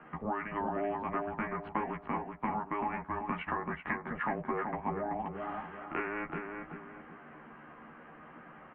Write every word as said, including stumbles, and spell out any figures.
righting our wrongs and everything that's felt like felt like the rebellion that's trying to get control back of the world. And, and